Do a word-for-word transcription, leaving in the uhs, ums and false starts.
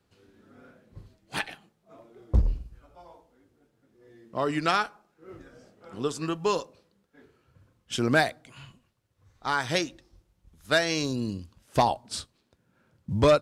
Wow. Are you not? Listen to the book. Shalom. I hate vain thoughts, but